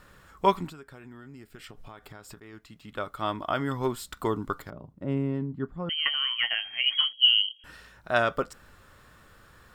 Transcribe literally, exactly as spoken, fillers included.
Welcome to The Cutting Room, the official podcast of A O T G dot com. I'm your host, Gordon Burkell, and you're probably... Uh, but